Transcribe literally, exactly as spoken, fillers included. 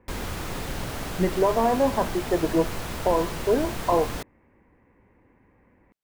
Mittlerweile hat sich der Begriff Hostel auf